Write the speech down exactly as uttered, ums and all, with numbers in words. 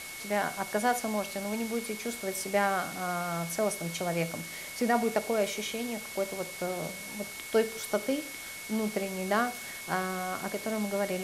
себя отказаться можете, но вы не будете чувствовать себя э, целостным человеком. Всегда будет такое ощущение какой-то вот, э, вот той пустоты внутренней, да, э, о которой мы говорили.